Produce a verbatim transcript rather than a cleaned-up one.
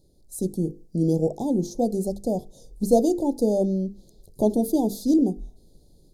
c'est que, numéro un, le choix des acteurs. Vous savez, quand, euh, quand on fait un film,